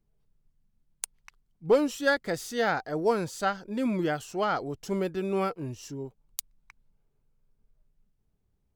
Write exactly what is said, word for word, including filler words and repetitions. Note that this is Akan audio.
Bonsua kɛse a ɛwɔ nsa ne mmuasoɔ a wɔtumi de noa nsuo.